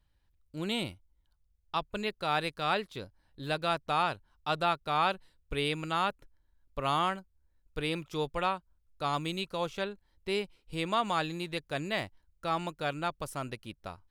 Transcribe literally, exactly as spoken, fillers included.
उ'नें अपने कार्यकाल च लगातार अदाकार प्रेम नाथ, प्राण, प्रेम चोपड़ा, कामिनी कौशल ते हेमा मालिनी दे कन्नै कम्म करना पसंद कीता।